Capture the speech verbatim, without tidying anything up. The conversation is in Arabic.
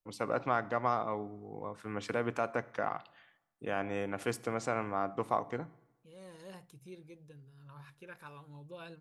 مسابقات مع الجامعة أو في المشاريع بتاعتك، يعني نافست مثلا مع الدفعة وكده؟ ياه كتير جدا. انا لو هحكي لك على موضوع